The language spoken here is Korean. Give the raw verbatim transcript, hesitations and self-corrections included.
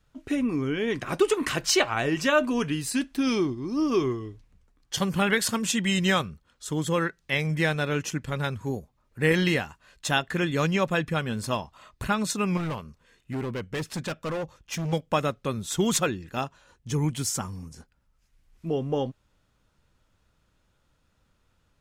팽을 나도 좀 같이 알자고, 리스트. 천팔백삼십이 년 소설 앵디아나를 출판한 후 렐리아, 자크를 연이어 발표하면서 프랑스는 물론 유럽의 베스트 작가로 주목받았던 소설가 조르주 상드. 뭐 뭐